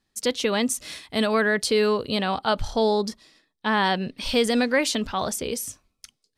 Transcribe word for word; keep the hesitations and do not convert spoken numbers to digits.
constituents in order to, you know, uphold um, his immigration policies.